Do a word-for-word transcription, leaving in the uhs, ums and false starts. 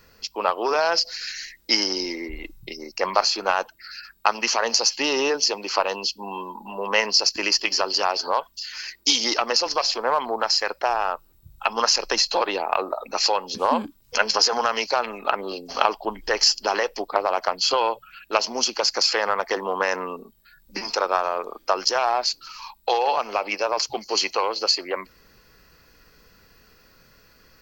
conegudes i, i que hem versionat amb diferents estils i amb diferents moments estilístics del jazz, no? I a més els versionem amb una certa, amb una certa història de fons, no? Mm. Ens basem una mica en, en el context de l'època de la cançó, les músiques que es feien en aquell moment dintre de, del jazz o en la vida dels compositors, de si havien